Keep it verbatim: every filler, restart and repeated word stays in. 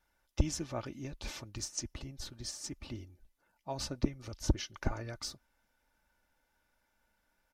Diese variiert von Disziplin zu Disziplin, außerdem wird zwischen Kajaks